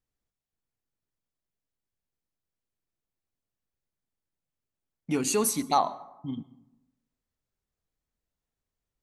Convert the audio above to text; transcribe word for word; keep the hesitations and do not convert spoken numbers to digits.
有休息到，嗯，